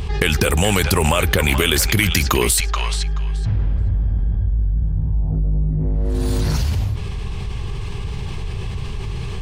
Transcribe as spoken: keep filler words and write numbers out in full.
El termómetro marca niveles críticos.